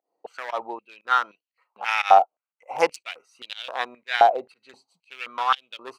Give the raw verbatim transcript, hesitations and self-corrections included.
so I will do none uh, headspace, you know, and uh, it's just to remind the listeners